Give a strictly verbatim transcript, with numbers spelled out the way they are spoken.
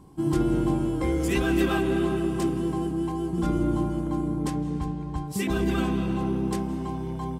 Simon, Simon.